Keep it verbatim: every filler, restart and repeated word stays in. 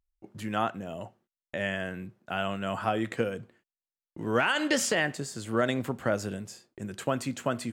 do not know, and I don't know how you could. Ron DeSantis is running for president in the twenty twenty